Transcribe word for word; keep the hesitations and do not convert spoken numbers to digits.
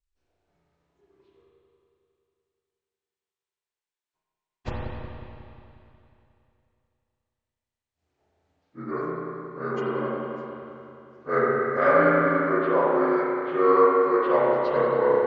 Hey, Abby, good job, lady. Good job, good job,